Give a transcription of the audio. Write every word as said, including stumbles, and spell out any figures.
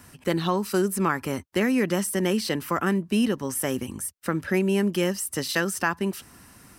Then Whole Foods Market. They're your destination for unbeatable savings, from premium gifts to show-stopping... F-